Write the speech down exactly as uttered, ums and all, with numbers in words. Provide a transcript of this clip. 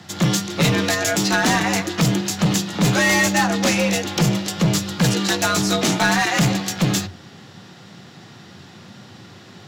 In a matter of time, glad that I waited, 'cause it turned out so fine.